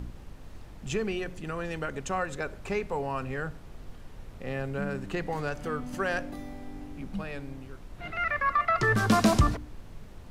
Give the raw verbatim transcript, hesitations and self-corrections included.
Jimmy, if you know anything about guitar, he's got the capo on here, and uh, the capo on that third fret. You playing your